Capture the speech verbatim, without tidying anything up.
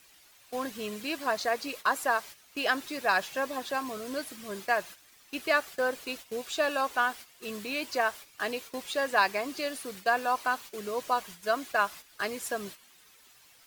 पूण हिंदी भाशा जी आसा ती आमची राष्ट्रभाषा म्हणूनच म्हणटात कित्याक तर ती खुबश्या लोकांक इंडियेच्या आनी खुबश्या जाग्यांचेर सुद्दां लोकांक उलोवपाक जमता आनी सम